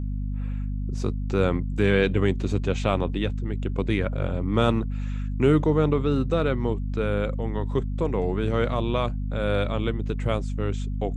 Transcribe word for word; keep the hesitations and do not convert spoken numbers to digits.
Så att, eh, det, det var inte så att jag tjänade jättemycket på det. Eh, men nu går vi ändå vidare mot eh, omgång sjutton då. Och vi har ju alla eh, unlimited transfers och